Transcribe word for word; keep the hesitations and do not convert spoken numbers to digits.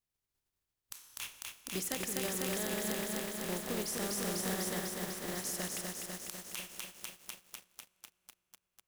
bisatu bya munaana okubisa munaana na ssatu